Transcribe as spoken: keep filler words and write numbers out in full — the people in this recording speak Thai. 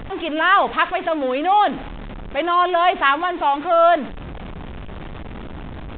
ต้องกินเหล้าพักไปสมุยนู่นไปนอนเลยสามวันสองคืน